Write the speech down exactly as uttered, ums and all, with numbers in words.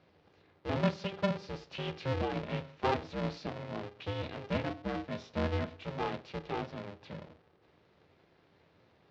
Number sequence is T two nine eight five zero seven one P and date of birth is thirtieth of July two thousand two.